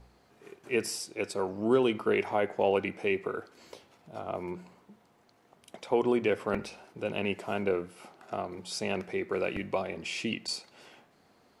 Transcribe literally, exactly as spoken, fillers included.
it's it's a really great high quality paper, um, totally different than any kind of um, sandpaper that you'd buy in sheets.